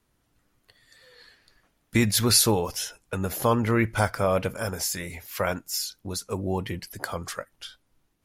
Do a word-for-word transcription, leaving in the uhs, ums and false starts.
Bids were sought and the Fonderie Packard of Annecy, France was awarded the contract.